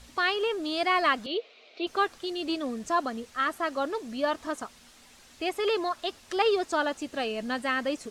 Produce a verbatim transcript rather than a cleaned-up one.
तपाईँले मेरा लागि टिकट किनिदिनुहुन्छ भनी आशा गर्नु व्यर्थ छ, त्यसैले म एक्लै यो चलचित्र हेर्न जाँदैछु।